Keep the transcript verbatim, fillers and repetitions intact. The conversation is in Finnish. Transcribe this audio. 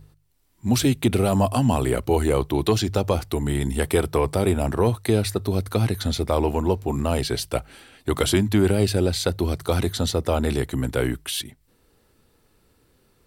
Musiikkidraama Amalia pohjautuu tositapahtumiin ja kertoo tarinan rohkeasta tuhatkahdeksansataaluvun lopun naisesta, joka syntyi Räisälässä tuhatkahdeksansataaneljäkymmentäyksi.